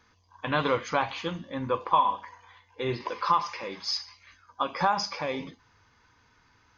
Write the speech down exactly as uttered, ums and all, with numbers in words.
Another attraction in the park is the Cascades. A cascade